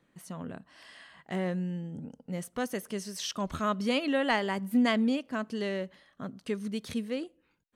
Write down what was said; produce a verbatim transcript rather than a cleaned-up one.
là. Euh, n'est-ce pas? Est-ce que je comprends bien là, la, la dynamique entre le, entre, que vous décrivez?